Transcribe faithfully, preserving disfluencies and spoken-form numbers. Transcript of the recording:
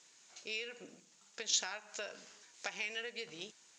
ir pensar para género de dia.